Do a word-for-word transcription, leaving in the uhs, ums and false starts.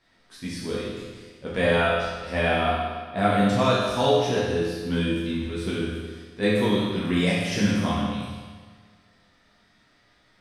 this week about how our entire culture has moved into a sort of, they call it the reaction economy.